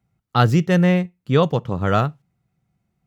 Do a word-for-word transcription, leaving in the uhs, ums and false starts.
আজি তেনে কিয় পথহাৰা?